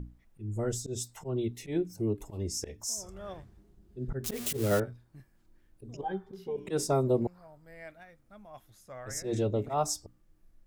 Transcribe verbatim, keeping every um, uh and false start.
in verses twenty-two through twenty-six. Oh, no. In particular, I'd like to focus on the oh, man. I, I'm awful sorry. message of the gospel.